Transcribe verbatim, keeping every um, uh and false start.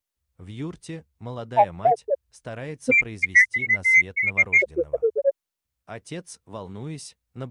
В юрте молодая мать старается произвести на свет новорожденного. Отец, волнуясь, наблюдает